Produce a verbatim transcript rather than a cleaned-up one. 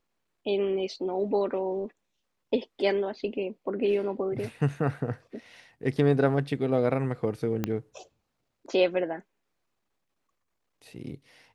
en snowboard o esquiando, así que porque yo no podría. Es que mientras más chicos lo agarran, mejor, según yo. Sí, es verdad. Sí.